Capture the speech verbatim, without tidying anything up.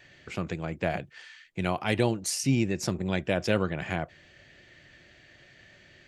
or something like that. You know, I don't see that something like that's ever going to happen.